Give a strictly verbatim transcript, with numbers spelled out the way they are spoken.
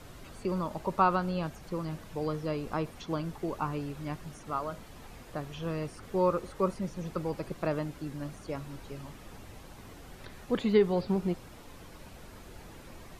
silno okopávaný a cítil nejakú bolesť aj, aj v členku, aj v nejakom svale. Takže skôr, skôr si myslím, že to bolo také preventívne stiahnutie ho. Určite by bol smutný,